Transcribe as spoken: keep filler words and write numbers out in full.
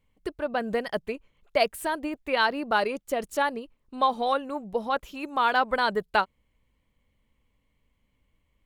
ਪ੍ਰਬੰਧਨ ਅਤੇ ਟੈਕਸਾਂ ਦੀ ਤਿਆਰੀ ਬਾਰੇ ਚਰਚਾ ਨੇ ਮਾਹੌਲ ਨੂੰ ਬਹੁਤ ਹੀ ਮਾੜਾ ਬਣਾ ਦਿੱਤਾ।